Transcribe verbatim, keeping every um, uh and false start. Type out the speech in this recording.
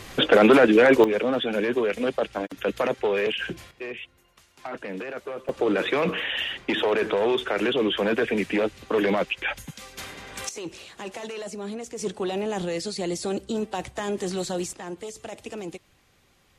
Esperando la ayuda del gobierno nacional y del gobierno departamental para poder eh, atender a toda esta población y sobre todo buscarle soluciones definitivas a la problemática. Sí, alcalde, las imágenes que circulan en las redes sociales son impactantes, los habitantes prácticamente